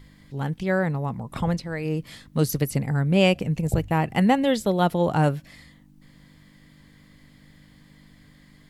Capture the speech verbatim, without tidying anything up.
lengthier and a lot more commentary. Most of it's in Aramaic and things like that. And then there's the level of